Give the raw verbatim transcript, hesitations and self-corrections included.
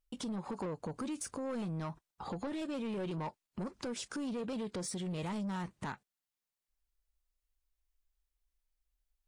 域の保護を国立公園の保護レベルよりももっと低いレベルとする狙いがあった。